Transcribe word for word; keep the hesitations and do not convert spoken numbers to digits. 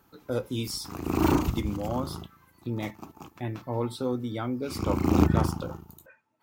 uh, is the most intact and also the youngest of the cluster.